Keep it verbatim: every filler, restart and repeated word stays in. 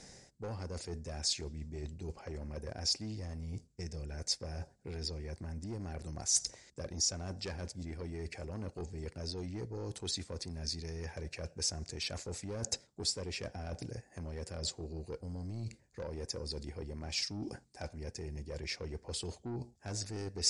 با هدف دستیابی به دو پیامد اصلی، یعنی عدالت و رضایتمندی مردم است. در این سند جهتگیری‌های کلان قوه قضاییه با توصیفاتی نظیر حرکت به سمت شفافیت، گسترش عدل، حمایت از حقوق عمومی، رعایت آزادی‌های مشروع، تقویت نگرش‌های پاسخگو، حذف